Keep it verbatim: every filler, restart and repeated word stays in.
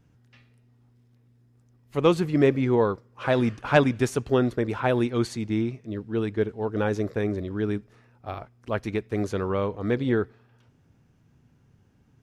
For those of you maybe who are highly highly disciplined, maybe highly O C D, and you're really good at organizing things, and you really uh, like to get things in a row, or maybe you're